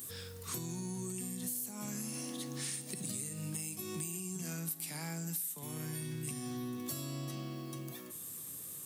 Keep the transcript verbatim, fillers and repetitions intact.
Who would have thought that you'd make me love California?